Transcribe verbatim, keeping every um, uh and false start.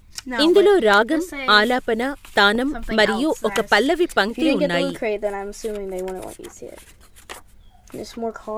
ఇందులో రాగం, ఆలాపన, తానం మరియు ఒక పల్లవి పంక్తి ఉన్నాయి.